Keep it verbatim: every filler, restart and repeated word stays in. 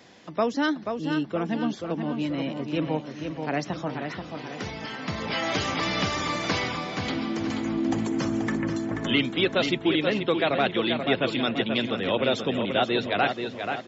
Pausa, pausa y conocemos pausa, cómo viene el tiempo, el tiempo para esta jornada. Para esta jornada. Limpiezas y pulimento Carballo, limpiezas y mantenimiento de obras, comunidades, garajes, garajes.